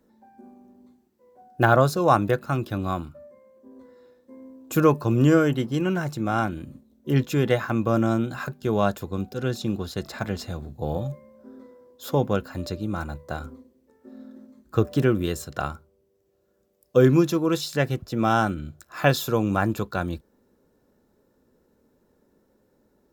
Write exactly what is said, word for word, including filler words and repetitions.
나로서 완벽한 경험. 주로 금요일이기는 하지만 일주일에 한 번은 학교와 조금 떨어진 곳에 차를 세우고 수업을 간 적이 많았다. 걷기를 위해서다. 의무적으로 시작했지만 할수록 만족감이